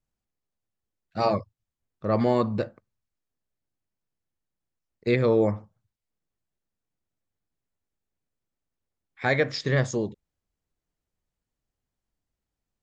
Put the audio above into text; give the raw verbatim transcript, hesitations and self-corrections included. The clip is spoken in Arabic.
اه. رماد. ايه هو؟ حاجة بتشتريها سودا.